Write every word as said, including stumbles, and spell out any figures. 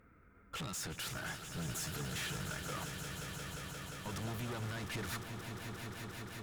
Klasyczne, nic wymyślonego. Odmówiłam najpierw